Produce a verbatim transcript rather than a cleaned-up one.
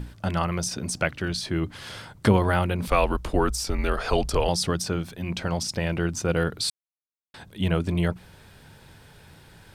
anonymous inspectors who go around and file reports, and they're held to all sorts of internal standards that are, you know, the New York